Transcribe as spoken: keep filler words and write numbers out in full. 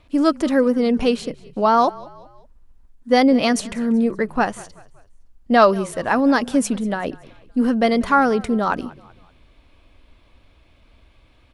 He looked at her with an impatient, "Well?" Then, in answer to her mute request, "No," he said, "I will not kiss you tonight. You have been entirely too naughty."